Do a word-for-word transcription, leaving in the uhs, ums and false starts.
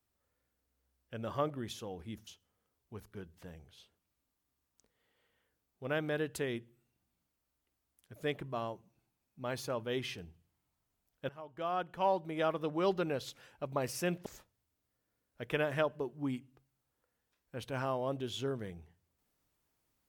and the hungry soul heaps with good things. When I meditate and think about my salvation and how God called me out of the wilderness of my sin, I cannot help but weep as to how undeserving